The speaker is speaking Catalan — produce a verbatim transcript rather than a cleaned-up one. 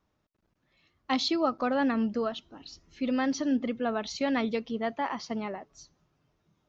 Així ho acorden ambdues parts, firmant-se en triple versió en el lloc i data assenyalats.